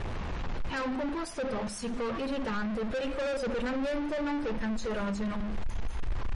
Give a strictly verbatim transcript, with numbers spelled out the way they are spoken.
È un composto tossico, irritante, pericoloso per l'ambiente nonché cancerogeno.